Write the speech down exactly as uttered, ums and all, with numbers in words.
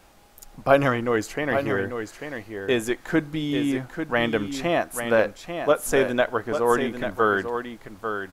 binary noise trainer binary here, noise trainer here is it could be it could random be chance random that chance let's say the network is already converged already converged